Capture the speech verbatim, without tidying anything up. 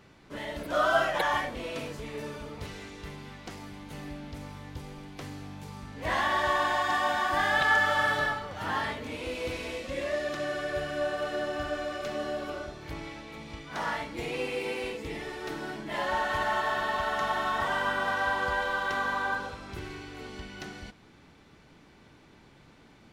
Lord, I need you. Now I need you. I need you now.